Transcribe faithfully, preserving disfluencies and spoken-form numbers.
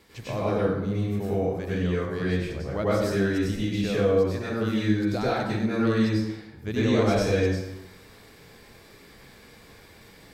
other meaningful video creations like web series, T V shows, interviews, documentaries, video essays.